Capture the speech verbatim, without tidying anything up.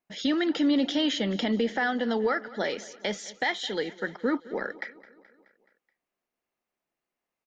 Human communication can be found in the workplace, especially for group work.